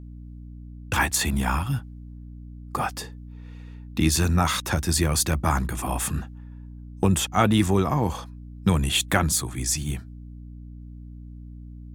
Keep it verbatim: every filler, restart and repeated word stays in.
Dreizehn Jahre? Gott, diese Nacht hatte sie aus der Bahn geworfen. Und Adi wohl auch, nur nicht ganz so wie sie.